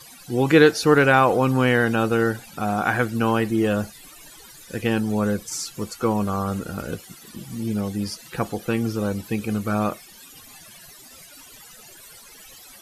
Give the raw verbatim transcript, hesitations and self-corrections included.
we'll get it sorted out one way or another. Uh, I have no idea, again, what it's what's going on. Uh, if, you know, these couple things that I'm thinking about.